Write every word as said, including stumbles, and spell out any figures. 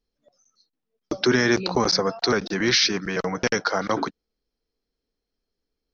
uturere twose abaturage bishimiye umutekano ku